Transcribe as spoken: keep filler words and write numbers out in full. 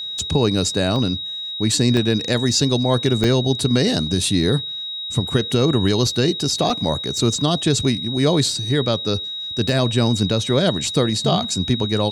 pulling us down, and we've seen it in every single market available to man this year, from crypto to real estate to stock market. So it's not just, we we always hear about the, the Dow Jones Industrial Average, thirty stocks, and people get all